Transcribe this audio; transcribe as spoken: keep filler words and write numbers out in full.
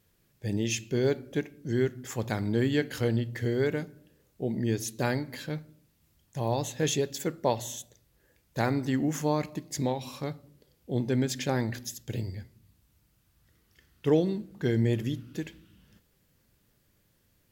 Wenn ich später würde von dem neuen König hören und müsste denken, das hast du jetzt verpasst, dem die Aufwartung zu machen und ihm ein Geschenk zu bringen. Drum gehen wir weiter